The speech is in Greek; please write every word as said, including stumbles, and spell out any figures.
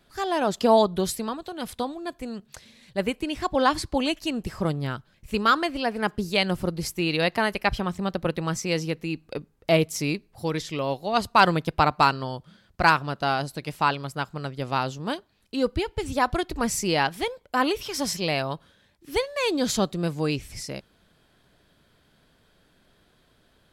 χαλαρός. Και όντως θυμάμαι τον εαυτό μου να την. Δηλαδή την είχα απολαύσει πολύ εκείνη τη χρονιά. Θυμάμαι δηλαδή να πηγαίνω φροντιστήριο. Έκανα και κάποια μαθήματα προετοιμασίας γιατί έτσι, χωρίς λόγο. Ας πάρουμε και παραπάνω πράγματα στο κεφάλι μας να έχουμε να διαβάζουμε. Η οποία, παιδιά, προετοιμασία, δεν, αλήθεια σας λέω, δεν ένιωσα ότι με βοήθησε.